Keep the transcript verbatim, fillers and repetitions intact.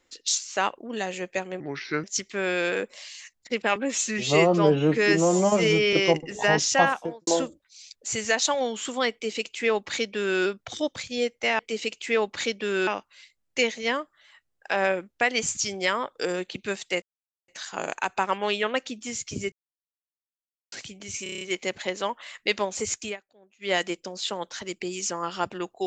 Ça, ouh là, je perds mes mots. Mon un chef. petit peu prépare le sujet. Non, mais Donc, je heu, non, non, je te ces comprends achats ont sou parfaitement. ces achats ont souvent été effectués auprès de propriétaires effectués auprès de terriens, heu, palestiniens, heu, qui peuvent être, heu, apparemment il y en a qui disent qu'ils étaient qui disent qu'ils étaient présents, mais bon, c'est ce qui a conduit à des tensions entre les paysans arabes locaux